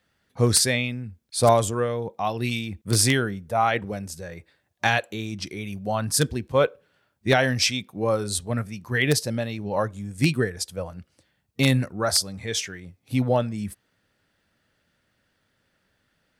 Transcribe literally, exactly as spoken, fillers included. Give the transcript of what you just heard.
Hossein Sazaro Ali Vaziri died Wednesday at age eighty-one. Simply put, the Iron Sheik was one of the greatest, and many will argue the greatest villain in wrestling history. He won the